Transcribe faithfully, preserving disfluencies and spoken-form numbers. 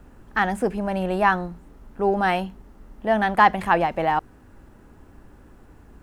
อ่านหนังสือพิมพ์มณีหรือยังรู้ไหมเรื่องนั้นกลายเป็นข่าวใหญ่ไปแล้ว